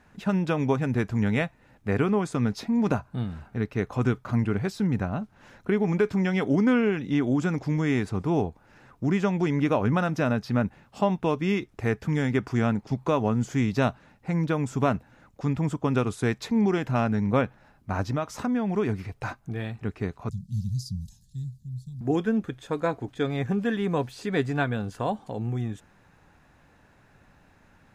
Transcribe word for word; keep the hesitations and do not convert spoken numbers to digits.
현 정부, 현 대통령의 내려놓을 수 없는 책무다. 음. 이렇게 거듭 강조를 했습니다. 그리고 문 대통령이 오늘 이 오전 국무회의에서도 우리 정부 임기가 얼마 남지 않았지만 헌법이 대통령에게 부여한 국가 원수이자 행정수반, 군통수권자로서의 책무를 다하는 걸 마지막 사명으로 여기겠다. 네. 이렇게 거듭 얘기했습니다. 모든 부처가 국정에 흔들림 없이 매진하면서 업무 인수